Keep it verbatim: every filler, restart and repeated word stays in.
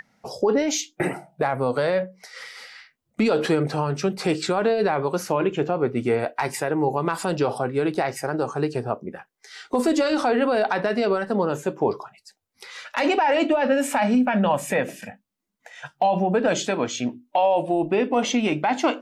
خودش در واقع بیاد تو امتحان، چون تکرار در واقع سوال کتاب دیگه، اکثر موقع مخصوصا جا خالی‌ها رو که اکثرا داخل کتاب میدن. گفته جای خالی رو با عدد عبارت مناسب پر کنید. اگه برای دو عدد صحیح و ناصفر آ و ب داشته باشیم، آ و ب باشه یک. بچه‌ها